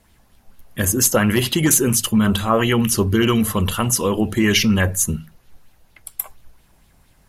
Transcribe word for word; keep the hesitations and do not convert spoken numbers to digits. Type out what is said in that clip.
Es ist ein wichtiges Instrumentarium zur Bildung von transeuropäischen Netzen.